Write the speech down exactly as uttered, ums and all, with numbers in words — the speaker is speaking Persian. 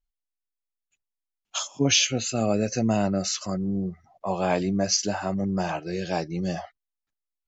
خوش به سعادت مهناز خانوم. آقا علی مثل همون مردای قدیمه.